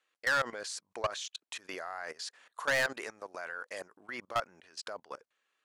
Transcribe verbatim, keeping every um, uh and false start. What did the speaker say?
Aramis blushed to the eyes, crammed in the letter, and rebuttoned his doublet.